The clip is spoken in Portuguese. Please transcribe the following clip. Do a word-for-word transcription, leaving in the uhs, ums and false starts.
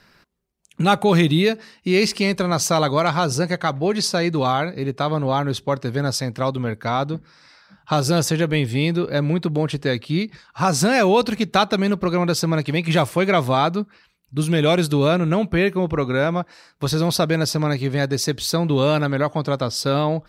na correria, e eis que entra na sala agora Razan, que acabou de sair do ar, ele estava no ar no Sport T V, na Central do Mercado. Razan, seja bem-vindo, é muito bom te ter aqui. Razan é outro que está também no programa da semana que vem, que já foi gravado, dos melhores do ano, não percam o programa, vocês vão saber na semana que vem a decepção do ano, a melhor contratação,